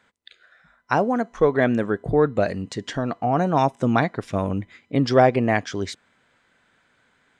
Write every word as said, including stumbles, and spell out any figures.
I want to program the record button to turn on and off the microphone in Dragon Naturally.